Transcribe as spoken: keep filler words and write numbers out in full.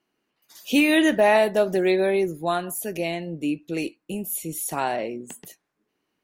Here the bed of the river is once again deeply incised.